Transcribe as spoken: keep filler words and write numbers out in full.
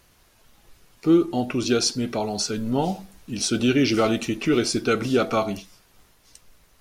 Peu enthousiasmé par l'enseignement, il se dirige vers l'écriture et s'établit à Paris.